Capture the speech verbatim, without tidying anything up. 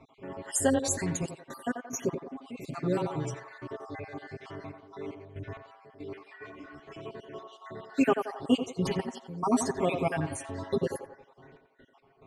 Self-centered, purposeful, awareness. We offer eight international master programs with